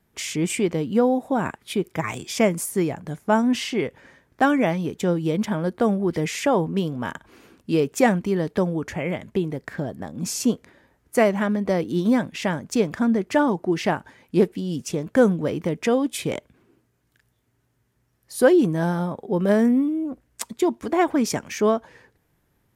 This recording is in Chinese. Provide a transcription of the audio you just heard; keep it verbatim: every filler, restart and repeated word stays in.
持续的优化，去改善饲养的方式，当然也就延长了动物的寿命嘛，也降低了动物传染病的可能性，在他们的营养上、健康的照顾上也比以前更为的周全。所以呢，我们就不太会想说